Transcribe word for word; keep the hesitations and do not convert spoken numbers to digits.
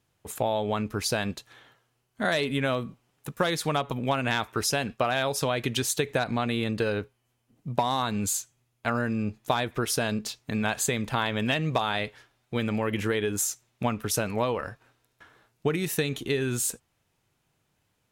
fall one percent. All right, you know, the price went up one and a half percent, but I also, I could just stick that money into bonds, earn five percent in that same time, and then buy when the mortgage rate is one percent lower. What do you think is